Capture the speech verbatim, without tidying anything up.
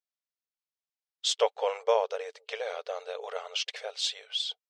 Stockholm badar i ett glödande orange kvällsljus.